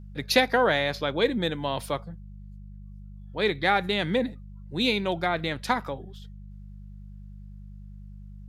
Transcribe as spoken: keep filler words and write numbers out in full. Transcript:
to check her ass. Like, wait a minute, motherfucker. Wait a goddamn minute. We ain't no goddamn tacos.